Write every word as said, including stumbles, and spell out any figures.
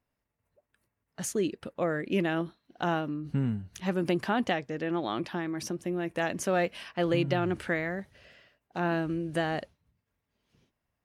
asleep or, you know, um, hmm. haven't been contacted in a long time or something like that. And so I, I laid hmm. down a prayer um, that